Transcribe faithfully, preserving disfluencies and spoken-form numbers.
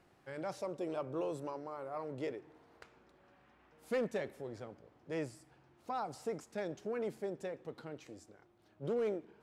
And that's something that blows my mind. I don't get it. Fintech, for example. There's five, six, ten, twenty fintech per countries now, doing